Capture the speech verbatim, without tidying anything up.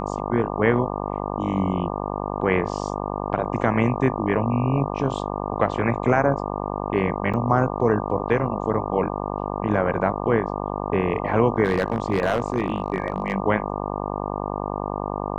principio del juego y pues prácticamente tuvieron muchas ocasiones claras que menos mal por el portero no fueron gol. Y la verdad pues eh, es algo que debería considerarse y tener muy en cuenta.